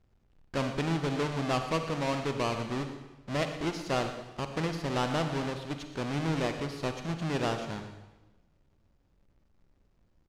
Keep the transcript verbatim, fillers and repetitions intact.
Company ਵੱਲੋਂ ਮੁਨਾਫਾ ਕਮਾਉਣ ਦੇ ਬਾਵਜੂਦ ਮੈਂ ਇਸ ਸਾਲ ਆਪਣੇ ਸਾਲਾਨਾ ਬੋਨਸ ਵਿੱਚ ਕਮੀ ਨੂੰ ਲੈ ਕੇ ਸੱਚਮੁੱਚ ਨਿਰਾਸ਼ ਹਾਂ।